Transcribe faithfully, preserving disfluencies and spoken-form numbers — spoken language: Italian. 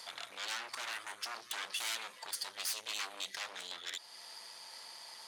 non ha ancora raggiunto appieno questa visibile unità nella verità.